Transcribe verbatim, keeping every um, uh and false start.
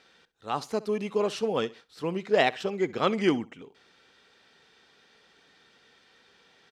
রাস্তা তৈরি করার সময় শ্রমিকরা একসঙ্গে গান গেয়ে উঠল।